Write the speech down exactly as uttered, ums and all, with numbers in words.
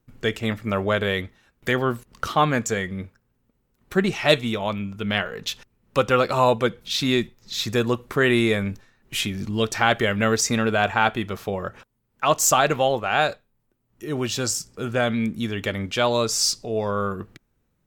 they came from their wedding, they were commenting pretty heavy on the marriage. But they're like, oh, but she she did look pretty and she looked happy. I've never seen her that happy before. Outside of all that, it was just them either getting jealous or